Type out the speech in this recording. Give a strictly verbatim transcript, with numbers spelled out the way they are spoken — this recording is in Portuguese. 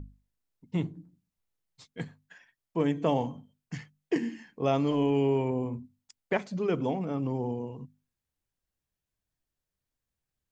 Pô, então, lá no... Perto do Leblon, né? No...